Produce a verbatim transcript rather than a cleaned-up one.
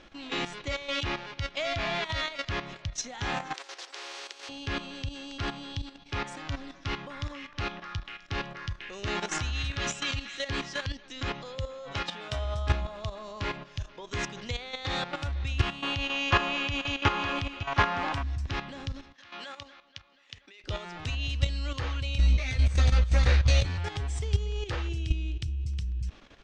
mistake and just sound boy with a serious intention to overthrow. Well, this could never be. No, no, because we've been ruling dancehall from infancy.